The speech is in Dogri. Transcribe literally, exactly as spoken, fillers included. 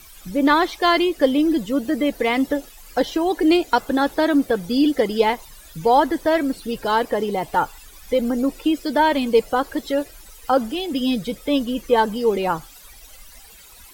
विनाशकारी कलिंग जुद्ध दे परैंत्त अशोक ने अपना धर्म तब्दील करियै बौद्ध धर्म स्वीकार करी लैता ते मनुक्खी सुधारें दे पक्ख च अग्गें दियें जित्तें गी त्यागी ओड़ेआ।